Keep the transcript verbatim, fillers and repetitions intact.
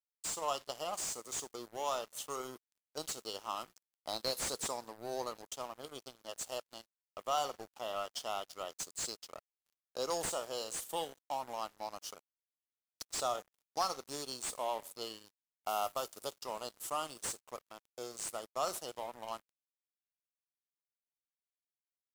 inside the house, so this will be wired through into their home, and that sits on the wall and will tell them everything that's happening, available power, charge rates, et cetera. It also has full online monitoring. So one of the beauties of the uh, both the Victron and Fronius equipment is they both have online